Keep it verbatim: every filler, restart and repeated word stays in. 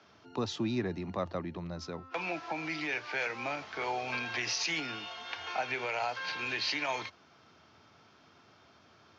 păsuire din partea lui Dumnezeu. Am o convingere fermă că un destin adevărat, un destin autentic,